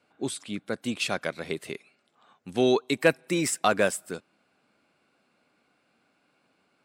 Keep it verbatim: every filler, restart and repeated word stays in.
उसकी प्रतीक्षा कर रहे थे। वो इकतीस अगस्त